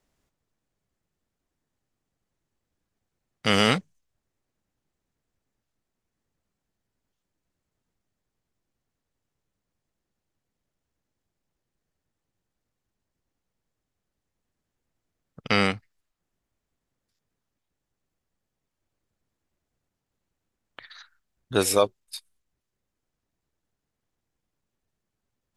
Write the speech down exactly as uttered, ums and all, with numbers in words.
مهم. مم. بالظبط.